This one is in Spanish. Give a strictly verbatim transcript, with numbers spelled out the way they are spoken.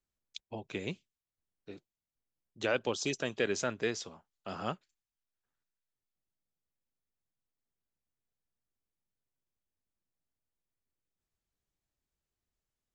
Ok. Eh, Ya de por sí está interesante eso. Ajá.